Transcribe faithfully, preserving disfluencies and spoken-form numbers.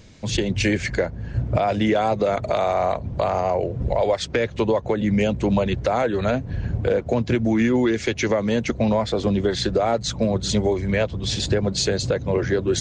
científica aliada a, a, ao aspecto do acolhimento humanitário, né, é, contribuiu efetivamente com nossas universidades, com o desenvolvimento do sistema de ciência e tecnologia do Estado.